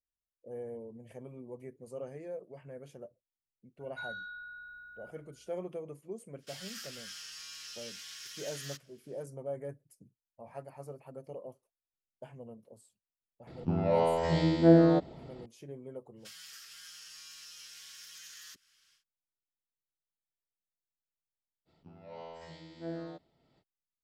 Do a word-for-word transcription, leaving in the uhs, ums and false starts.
آه، من خلال وجهة نظرها هي، واحنا يا باشا لا، انتوا ولا حاجه، واخركم تشتغلوا تاخدوا فلوس مرتاحين تمام. طيب، في ازمه في ازمه بقى جت، او حاجه حصلت، حاجه طارئه، احنا اللي نتأثر، احنا اللي نتأثر، احنا اللي نشيل الليله كلها.